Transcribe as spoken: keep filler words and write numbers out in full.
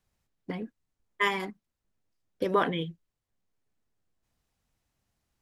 Đấy. À, cái bọn này